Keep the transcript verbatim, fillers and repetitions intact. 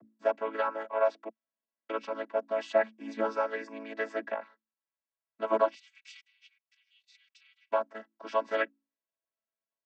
za programy oraz pokroczzonych płatnościach i związanych z nimi ryzykach. Noworoczne kuszące